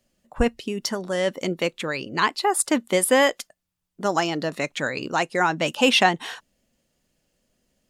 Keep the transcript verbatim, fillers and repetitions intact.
equip you to live in victory, not just to visit the land of victory like you're on vacation.